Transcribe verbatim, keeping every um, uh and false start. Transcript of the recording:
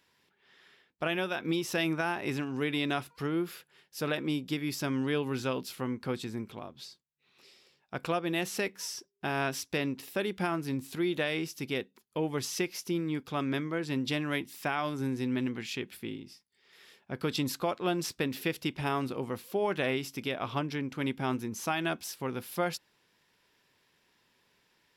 But I know that me saying that isn't really enough proof, so let me give you some real results from coaches and clubs. A club in Essex uh, spent thirty pounds in three days to get over sixteen new club members and generate thousands in membership fees. A coach in Scotland spent fifty pounds over four days to get one hundred twenty pounds in sign-ups for the first